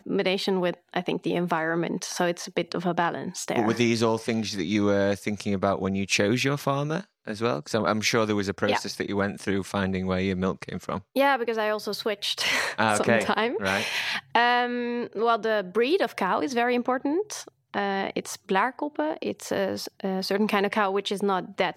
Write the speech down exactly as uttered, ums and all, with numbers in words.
combination with, I think, the environment. So it's a bit of a balance there. But were these all things that you were thinking about when you chose your farmer as well? Because I'm, I'm sure there was a process yeah. that you went through finding where your milk came from. Yeah, because I also switched ah, okay. sometime. Right. Um, well, the breed of cow is very important. Uh, it's Blaarkoppen. It's a, a certain kind of cow which is not that